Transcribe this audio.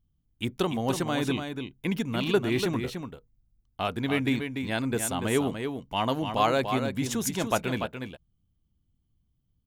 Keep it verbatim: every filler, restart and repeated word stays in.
ഇത്ര മോശമായതിൽ എനിക്ക് നല്ല ദേഷ്യമുണ്ട്. അതിനുവേണ്ടി ഞാൻ എന്റെ സമയവും പണവും പാഴാക്കിയെന്ന് വിശ്വസിക്കാൻ പറ്റണില്ല.